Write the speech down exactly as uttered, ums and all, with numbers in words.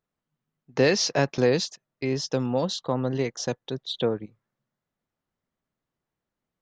This, at least, is the most commonly accepted story.